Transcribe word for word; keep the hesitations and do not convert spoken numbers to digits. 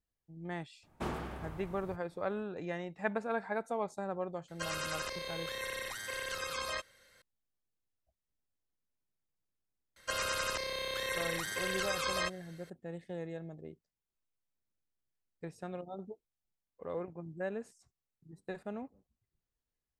ماشي. هديك برضو ح- سؤال، يعني تحب اسالك حاجات صعبه ولا سهله برضو عشان ما ما تكونش عليك؟ طيب قول لي بقى كده، مين الهداف التاريخي لريال مدريد؟ كريستيانو رونالدو، راؤول جونزاليس، دي ستيفانو،